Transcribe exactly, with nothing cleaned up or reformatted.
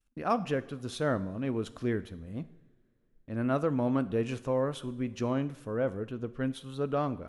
The object of the ceremony was clear to me. In another moment Dejothoros would be joined forever to the Prince of Zodanga.